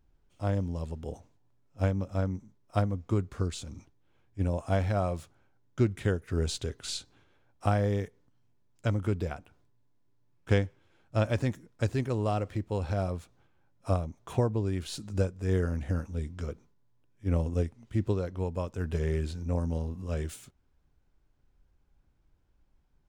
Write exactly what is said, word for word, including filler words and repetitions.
I am lovable. I'm I'm I'm a good person. You know, I have good characteristics. I am a good dad. Okay, uh, I think I think a lot of people have um, core beliefs that they are inherently good. You know, like people that go about their days, normal life.